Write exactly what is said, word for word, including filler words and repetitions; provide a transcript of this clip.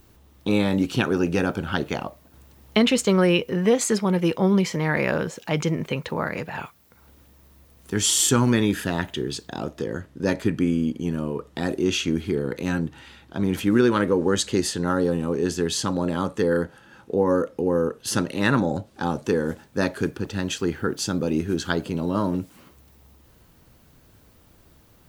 and you can't really get up and hike out. Interestingly, this is one of the only scenarios I didn't think to worry about. There's so many factors out there that could be, you know, at issue here. And I mean, if you really want to go worst case scenario, you know, is there someone out there or or some animal out there that could potentially hurt somebody who's hiking alone?